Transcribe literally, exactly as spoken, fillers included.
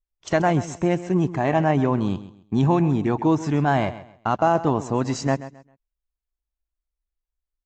汚いスペースに帰らないように、日本に旅行する前、アパートを掃除しな。